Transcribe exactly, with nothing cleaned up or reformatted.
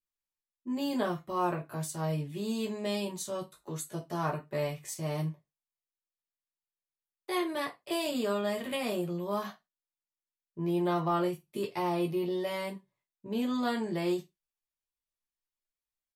Nina-parka sai viimein sotkusta tarpeekseen. Tämä ei ole reilua. Nina valitti äidilleen, millan leikki